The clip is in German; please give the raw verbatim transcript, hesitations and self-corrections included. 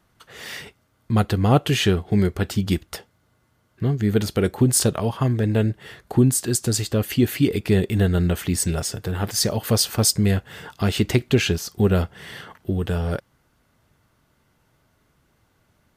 mathematische Homöopathie gibt, ne, wie wir das bei der Kunst halt auch haben, wenn dann Kunst ist, dass ich da vier Vierecke ineinander fließen lasse, dann hat es ja auch was fast mehr Architektisches oder oder